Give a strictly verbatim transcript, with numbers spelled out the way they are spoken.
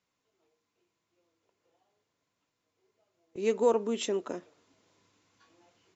егор быченко